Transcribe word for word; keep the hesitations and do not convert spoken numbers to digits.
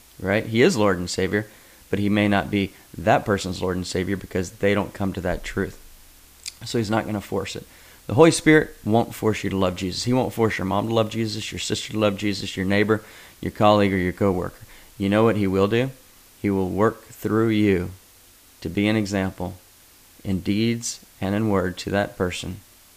right? He is Lord and Savior, but he may not be that person's Lord and Savior because they don't come to that truth. So he's not going to force it. The Holy Spirit won't force you to love Jesus. He won't force your mom to love Jesus, your sister to love Jesus, your neighbor, your colleague, or your coworker. You know what he will do? He will work through you to be an example in deeds and in word to that person